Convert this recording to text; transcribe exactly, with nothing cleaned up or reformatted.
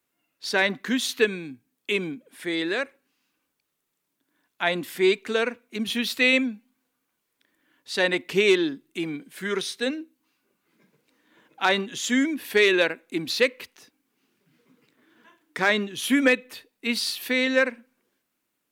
sein Küstem im Fehler, ein Fekler im System, seine Kehl im Fürsten, ein Symfehler im Sekt, kein Symet is Fehler,